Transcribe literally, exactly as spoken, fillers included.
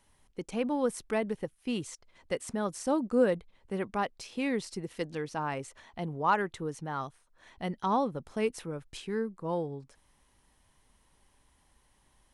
The table was spread with a feast that smelled so good that it brought tears to the fiddler's eyes and water to his mouth, and all the plates were of pure gold.